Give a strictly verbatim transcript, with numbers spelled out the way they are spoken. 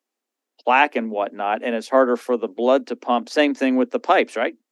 plaque and whatnot, and it's harder for the blood to pump. Same thing with the pipes, right?